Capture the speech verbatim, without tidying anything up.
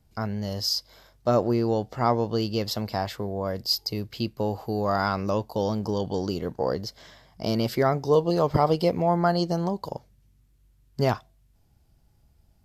on this, but we will probably give some cash rewards to people who are on local and global leaderboards. And if you're on global, you'll probably get more money than local. Yeah.